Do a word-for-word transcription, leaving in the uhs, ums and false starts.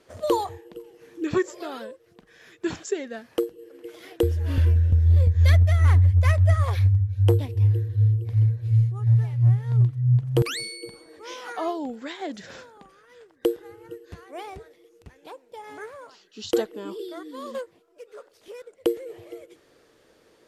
No, it's not. Don't say that. Dada! Dada! Dada. What the hell? Oh, Red. Red? Dada. You're stuck now.